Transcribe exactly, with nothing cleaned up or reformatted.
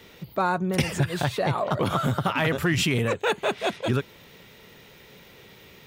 five minutes in the shower. I appreciate it. You look